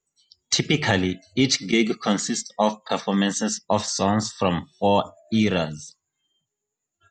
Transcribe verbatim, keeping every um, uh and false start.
Typically, each gig consists of performances of songs from four eras.